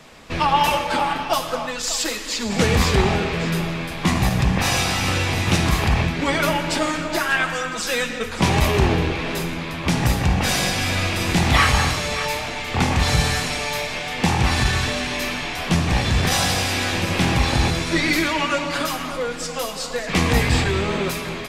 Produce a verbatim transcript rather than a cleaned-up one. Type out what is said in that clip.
All caught up in this situation. We'll turn diamonds into coal. Feel the comforts of stagnation.